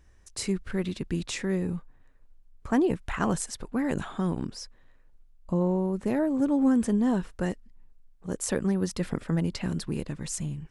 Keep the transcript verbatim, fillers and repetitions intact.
It's too pretty to be true. Plenty of palaces, but where are the homes? Oh, there are little ones enough, but well, it certainly was different from any towns we had ever seen.